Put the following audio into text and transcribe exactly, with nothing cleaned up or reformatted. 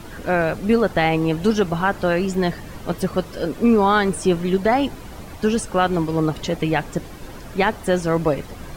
бюлетенів, дуже багато різних оцих от нюансів. Людей дуже складно було навчити, як це, як це зробити.